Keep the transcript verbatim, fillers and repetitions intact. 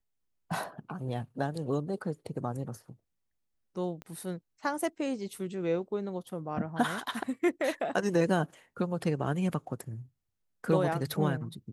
아니야. 나는 원데이크에서 되게 많이 봤어. 너 무슨 상세 페이지 줄줄 외우고 있는 것처럼 말을 하네? 아니, 내가 그런 거 되게 많이 해봤거든. 그런 너 거 약, 되게 응. 좋아해가지고.